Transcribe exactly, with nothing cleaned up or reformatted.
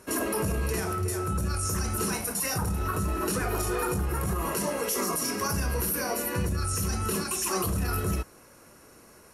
Yeah, yeah, that's like life or death. Poetry's deep, I never felt. That's like, that's like death.